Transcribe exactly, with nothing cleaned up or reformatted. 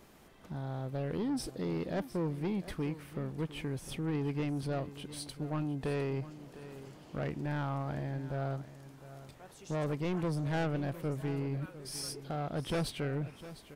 Uh, there is a F O V tweak for Witcher three. The game's out just one day right now, and uh, well, the game doesn't have an F O V uh, adjuster.